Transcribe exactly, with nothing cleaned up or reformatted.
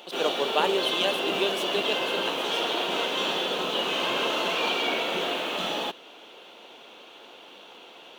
pero por varios días, y Dios dice, ¿qué cosa tan difícil?